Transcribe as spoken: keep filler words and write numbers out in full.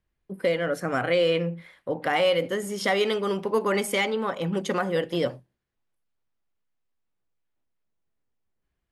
o los amarren o caer. Entonces, si ya vienen con un poco con ese ánimo, es mucho más divertido.